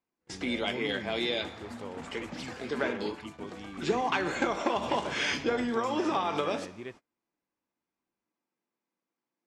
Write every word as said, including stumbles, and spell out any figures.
Speed right here, hell yeah. The Red Bull. Yo, I Yo, he rolls on though. That's